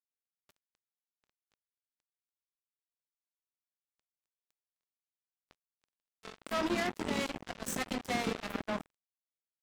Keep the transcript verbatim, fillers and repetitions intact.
So I'm here today on the second day, and I don't